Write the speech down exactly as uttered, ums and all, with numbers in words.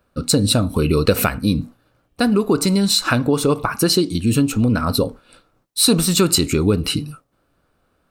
正向回流的反应。但如果今天韩国时候把这些乙酯酸全部拿走，是不是就解决问题了？